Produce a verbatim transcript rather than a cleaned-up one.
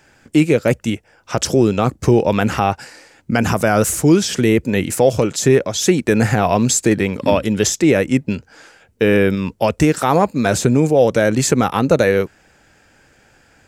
ikke rigtig har troet nok på, og man har, man har været fodslæbende i forhold til at se den her omstilling mm. og investere i den. Øhm, og det rammer dem altså nu, hvor der ligesom er andre, der